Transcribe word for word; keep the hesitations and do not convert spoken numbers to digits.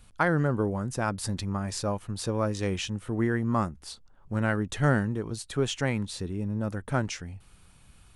I remember once absenting myself from civilization for weary months. When I returned, it was to a strange city in another country.